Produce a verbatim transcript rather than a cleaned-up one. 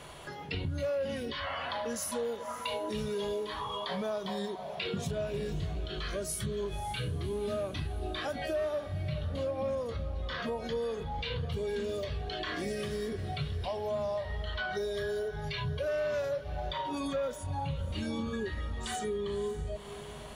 اسمه إيه معني شاهد رسول الله أنت وعود مغور كويا إيه عوالي إيه وس يوسف